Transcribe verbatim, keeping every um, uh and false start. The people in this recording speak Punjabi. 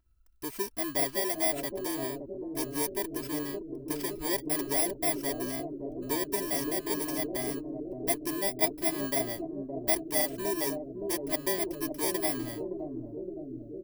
ਤੁਸੀਂ ਅੰਦਾਜ਼ਾ ਲਗਾ ਸਕਦੇ ਹੋ ਕਿ ਜੇਕਰ ਕਿਸੇ ਨੇ ਤੁਸੀਂ ਹੋਰ ਅਣਜਾਣ ਭਾਸ਼ਾ ਦੀਆਂ ਦੋ ਤਿੰਨ ਲਾਈਨਾਂ ਬੋਲਣੀਆਂ ਪੈਣ ਤਾਂ ਕਿੰਨਾ ਔਖਾ ਹੁੰਦਾ ਹੈ, ਪਰ ਕਾਸਮੀ ਲਈ ਇਹ ਖੱਡੇ ਹੱਥ ਦੀ ਖੇਡ ਨਹੀਂ ਹੈ।